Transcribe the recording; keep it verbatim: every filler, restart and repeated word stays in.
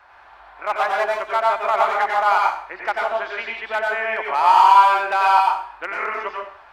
Rafael tocando atrás la deja para el catorce, Sinchi Valdeo, falta del ruso.